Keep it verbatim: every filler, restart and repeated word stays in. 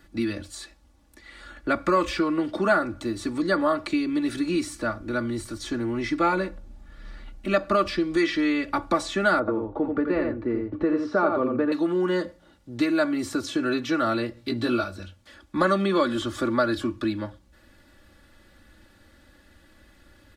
diverse. L'approccio noncurante, se vogliamo anche menefreghista, dell'amministrazione municipale e l'approccio invece appassionato, competente, interessato al bene comune dell'amministrazione regionale e dell'A T E R. Ma non mi voglio soffermare sul primo.